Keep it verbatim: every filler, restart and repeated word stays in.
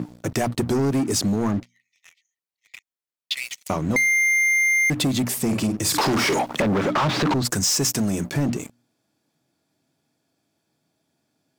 Adaptability is more important. Change without no. Strategic thinking is crucial, and with obstacles consistently impending,